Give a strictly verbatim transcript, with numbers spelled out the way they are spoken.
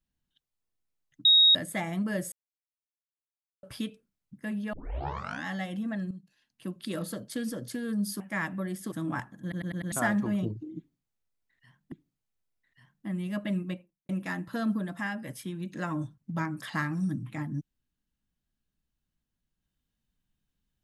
แสงเบอร์พิษก็เยอะอะไรที่มันเขียวๆสดชื่นสดชื่นสุขอากาศบริสุทธิ์จังหวะใช่สั้นก็อย่างถูกถูกนี้อันนี้ก็เป็นเป็นการเพิ่มคุณภาพกับชีวิตเราบางครั้งเหมือนกัน